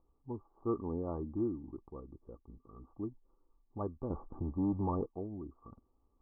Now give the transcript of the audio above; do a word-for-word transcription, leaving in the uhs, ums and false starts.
"Most certainly I do," replied the captain earnestly. "My best, indeed my only friend."